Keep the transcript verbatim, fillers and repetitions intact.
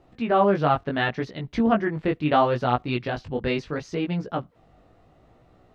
fifty dollars off the mattress and two hundred fifty dollars off the adjustable base for a savings of